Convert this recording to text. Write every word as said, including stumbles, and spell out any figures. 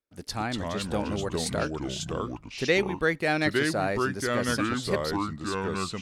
the time, the time I just don't, I just know, where don't know where to start. Today we break down Today exercise we break and discuss down simple tips. And discuss